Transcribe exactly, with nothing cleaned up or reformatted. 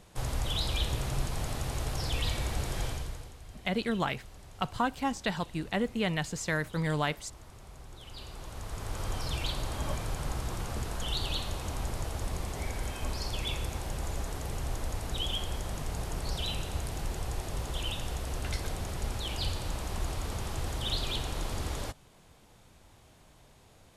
Edit Your Life, a podcast to help you edit the unnecessary from your life.